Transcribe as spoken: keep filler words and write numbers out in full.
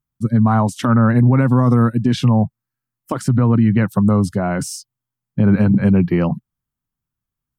and Miles Turner and whatever other additional flexibility you get from those guys in, in, in a deal.